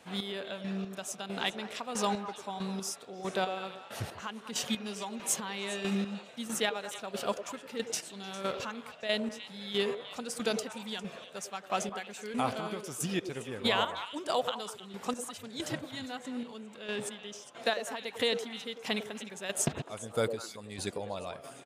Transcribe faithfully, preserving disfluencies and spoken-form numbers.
wie ähm, dass du dann einen eigenen Coversong bekommst oder handgeschriebene Songzeilen. Dieses Jahr war das, glaube ich, auch Tripkit, so eine Punkband, die konntest du dann tätowieren. Das war quasi ein Dankeschön. Ach, du durftest sie tätowieren? Ja, wow. Und auch andersrum. Du konntest dich von ihnen tätowieren lassen und äh, sie dich. Da ist halt der Kreativität keine Grenzen gesetzt. I've been focused on music all my life.